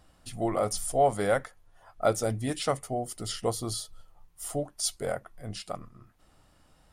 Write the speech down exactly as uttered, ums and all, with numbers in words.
wohl als Vorwerk, als ein Wirtschaftshof des Schlosses Vogtsberg entstanden.